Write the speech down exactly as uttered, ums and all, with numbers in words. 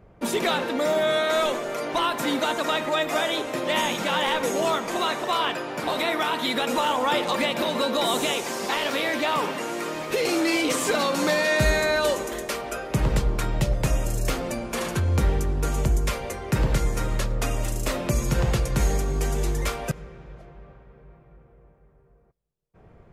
She got the move! Foxy, you got the microwave ready? Yeah, you gotta have it warm. Come on, come on. Okay, Rocky, you got the bottle, right? Okay, cool, cool, cool. Okay, Adam, here you go. He needs some milk!